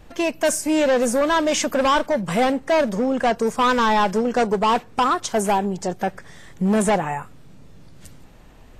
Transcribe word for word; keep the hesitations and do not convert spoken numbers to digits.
की एक तस्वीर, एरिजोना में शुक्रवार को भयंकर धूल का तूफान आया। धूल का गुबार पांच हजार मीटर तक नजर आया।